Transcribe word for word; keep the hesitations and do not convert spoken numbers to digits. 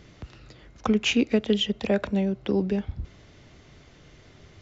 включи этот же трек на ютубе